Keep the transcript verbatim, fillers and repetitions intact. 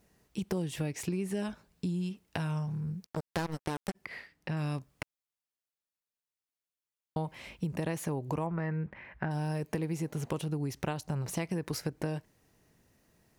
И този човек слиза и ам, оттам нататък а, интерес е огромен, а, телевизията започва да го изпраща навсякъде по света.